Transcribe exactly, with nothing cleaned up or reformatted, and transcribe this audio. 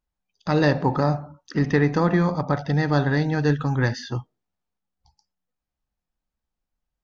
All'epoca, il territorio apparteneva al Regno del Congresso.